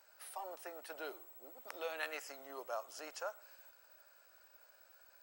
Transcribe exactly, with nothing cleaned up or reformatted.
fun thing to do. We wouldn't learn anything new about zeta,